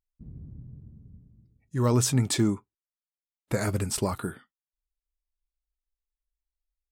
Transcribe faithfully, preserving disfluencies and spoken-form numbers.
You are listening to The Evidence Locker.